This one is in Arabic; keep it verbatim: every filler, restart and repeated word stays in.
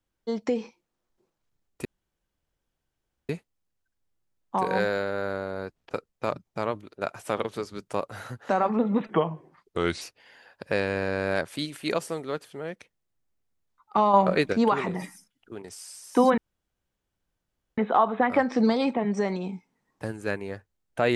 الت. ت ت- اه. آه، ت- ت- طرب لا طرابلس بالطاء. طرابلس بالطه. ماشي. آه، في في اصلا دلوقتي في دماغك؟ اه ايه اه، ده؟ في واحدة. تونس تونس. تونس. اه بس انا اه، كانت في دماغي تنزانيا. تنزانيا.